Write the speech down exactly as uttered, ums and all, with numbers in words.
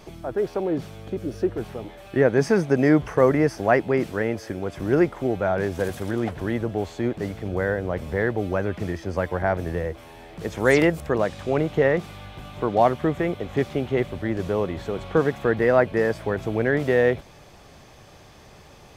I think somebody's keeping secrets from me. Yeah, this is the new Proteus lightweight rain suit. What's really cool about it is that it's a really breathable suit that you can wear in like variable weather conditions like we're having today. It's rated for like twenty K for waterproofing and fifteen K for breathability. So it's perfect for a day like this where it's a wintry day.